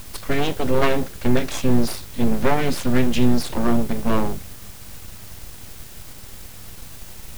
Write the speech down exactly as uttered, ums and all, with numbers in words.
created land connections in various regions around the globe.